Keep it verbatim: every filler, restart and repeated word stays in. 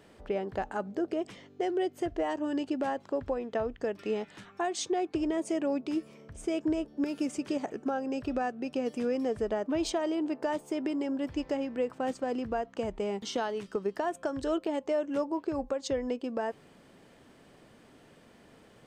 Priyanka Abdu के निमृत से प्यार होने की बात को पॉइंट आउट करती हैं। अर्चना टीना से रोटी सेकने में किसी की हेल्प मांगने की बात भी कहती हुए नजर आती है। वहीं शालीन विकास से भी निमृत की कही ब्रेकफास्ट वाली बात कहते हैं। शालीन को विकास कमजोर कहते हैं और लोगों के ऊपर चढ़ने की बात